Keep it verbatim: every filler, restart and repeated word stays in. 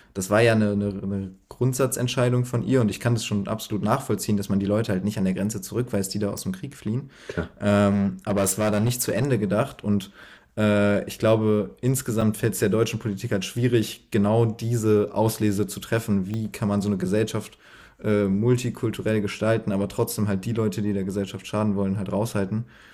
das war ja eine, eine, eine Grundsatzentscheidung von ihr und ich kann das schon absolut nachvollziehen, dass man die Leute halt nicht an der Grenze zurückweist, die da aus dem Krieg fliehen. Ähm, aber es war dann nicht zu Ende gedacht und äh, ich glaube, insgesamt fällt es der deutschen Politik halt schwierig, genau diese Auslese zu treffen. Wie kann man so eine Gesellschaft äh, multikulturell gestalten, aber trotzdem halt die Leute, die der Gesellschaft schaden wollen, halt raushalten.